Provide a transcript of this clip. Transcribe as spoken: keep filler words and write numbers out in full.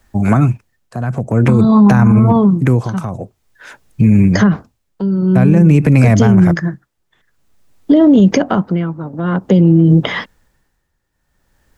ของมั้งตอนนั้นผมก็อ๋ดูตามอดูของเขาค่ะอืมค่ะอืแล้วมเรื่องนี้เป็นยังไงก็จริงบ้างนะครับค่ะเรื่องนี้ก็ออกแนวแบบว่าเป็น